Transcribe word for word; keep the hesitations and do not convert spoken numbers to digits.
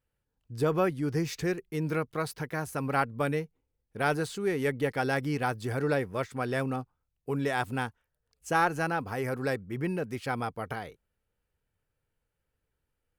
जब युधिष्ठिर इन्द्रप्रस्थका सम्राट बने, राजसूय यज्ञका लागि राज्यहरूलाई वशमा ल्याउन उनले आफ्ना चारजना भाइहरूलाई विभिन्न दिशामा पठाए।